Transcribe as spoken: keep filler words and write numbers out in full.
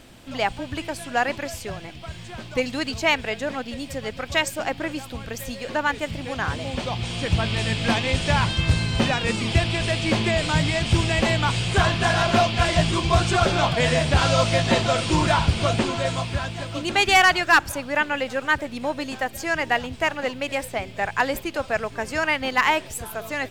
Assemblea pubblica sulla repressione. Per il due dicembre, giorno di inizio del processo, è previsto un presidio davanti al tribunale. La resistencia del sistema y es un enema. Salta la roca y es un buongiorno. El Estado que te tortura con tu democracia. Indimedia e Radio Gap seguiranno le giornate di mobilitazione dall'interno del Media Center, allestito per l'occasione nella ex stazione